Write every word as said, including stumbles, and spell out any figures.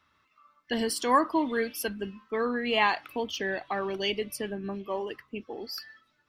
The historical roots of the Buryat culture are related to the Mongolic peoples.